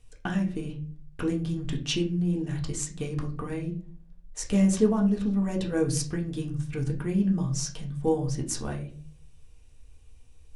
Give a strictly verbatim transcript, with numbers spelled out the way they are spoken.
ivy clinging to chimney, lattice, gable grey, scarcely one little red rose springing through the green moss can force its way.